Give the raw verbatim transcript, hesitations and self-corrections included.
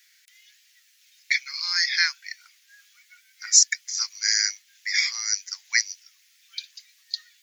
Can I help you? Asked the man behind the window.